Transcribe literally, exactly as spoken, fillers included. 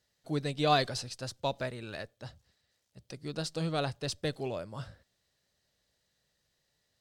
kuitenkin aikaiseksi tässä paperille, että, että kyllä tästä on hyvä lähteä spekuloimaan.